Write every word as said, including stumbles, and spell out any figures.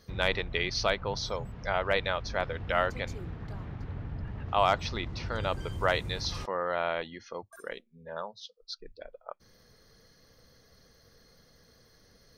night and day cycle, so uh, right now it's rather dark, and I'll actually turn up the brightness for uh, you folk right now, so let's get that up.